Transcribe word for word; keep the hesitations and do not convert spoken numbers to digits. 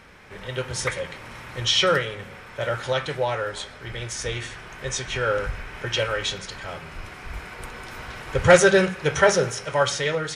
Indo-Pacific, ensuring that our collective waters remain safe and secure for generations to come. The, president, the presence of our sailors